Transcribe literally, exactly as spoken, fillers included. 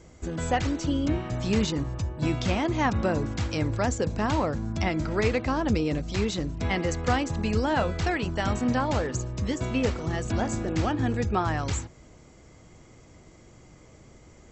seventeen Fusion. You can have both impressive power and great economy in a Fusion, and is priced below thirty thousand dollars. This vehicle has less than one hundred miles.